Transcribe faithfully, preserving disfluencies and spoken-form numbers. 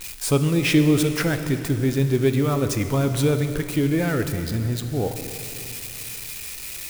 Suddenly she was attracted to his individuality by observing peculiarities in his walk.